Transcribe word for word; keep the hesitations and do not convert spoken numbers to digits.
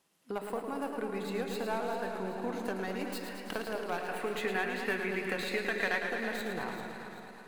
La forma de provisió serà la de concurs de mèrits reservat a funcionaris d'habilitació de caràcter nacional.